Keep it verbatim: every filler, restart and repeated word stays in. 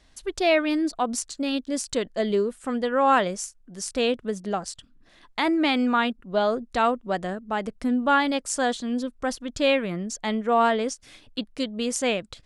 Presbyterians obstinately stood aloof from the Royalists, the state was lost, and men might well doubt whether, by the combined exertions of Presbyterians and Royalists, it could be saved.